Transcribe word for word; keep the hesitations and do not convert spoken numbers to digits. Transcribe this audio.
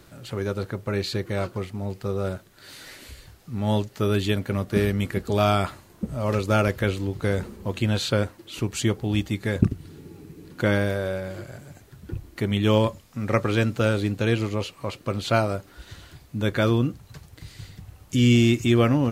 la veritat és que pareix ser que hi ha pues, molta, de, molta de gent que no té mica clar a hores d'ara què és el que, o quina és l'opció política que, que millor representa els interessos o, o es pensada de cada un. I, i bueno,